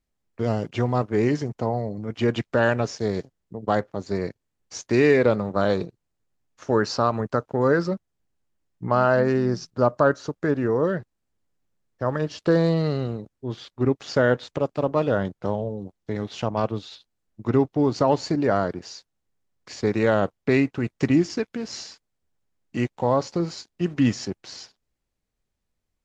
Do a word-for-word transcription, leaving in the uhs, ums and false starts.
ah, de uma vez, então no dia de perna você não vai fazer esteira, não vai forçar muita coisa, Entendi. mas da parte superior realmente tem os grupos certos para trabalhar. Então tem os chamados grupos auxiliares, que seria peito e tríceps e costas e bíceps.